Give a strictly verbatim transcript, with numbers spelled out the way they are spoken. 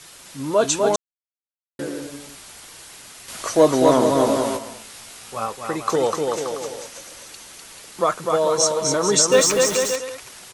Much, Much more Club Alone. Wow, wow, pretty cool. Pretty cool. Rock Balls, Memory Stick.